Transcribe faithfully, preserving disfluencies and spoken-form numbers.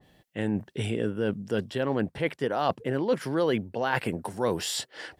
and he, the the gentleman picked it up, and it looked really black and gross.